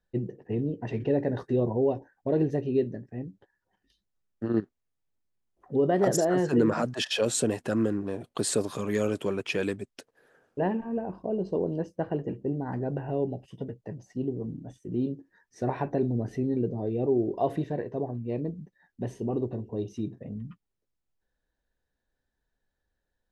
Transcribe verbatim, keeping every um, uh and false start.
جدا، فاهمني؟ عشان كده كان اختياره. هو هو راجل ذكي جدا، فاهم؟ مم. وبدأ حاسس بقى حاسس ان زي محدش اصلا اهتم ان القصه اتغيرت ولا اتشقلبت. لا لا لا خالص، هو الناس دخلت الفيلم عجبها ومبسوطة بالتمثيل والممثلين. الصراحة حتى الممثلين اللي اتغيروا اه في فرق طبعا جامد، بس برضو كانوا كويسين، فاهمني؟